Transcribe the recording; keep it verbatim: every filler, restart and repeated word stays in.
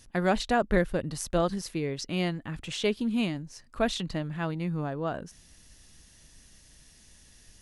I rushed out barefoot and dispelled his fears and, after shaking hands, questioned him how he knew who I was.